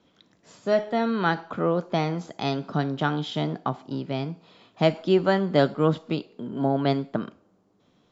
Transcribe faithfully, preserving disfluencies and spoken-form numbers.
certain macro trends and conjunction of event have given the growth momentum